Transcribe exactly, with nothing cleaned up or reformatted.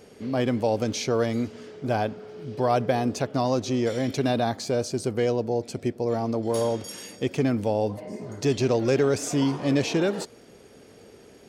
It might involve ensuring that broadband technology or internet access is available to people around the world. It can involve digital literacy initiatives.